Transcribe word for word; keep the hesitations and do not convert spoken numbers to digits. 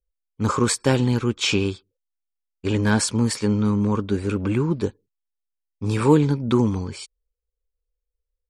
на хрустальный ручей или на осмысленную морду верблюда, невольно думалось: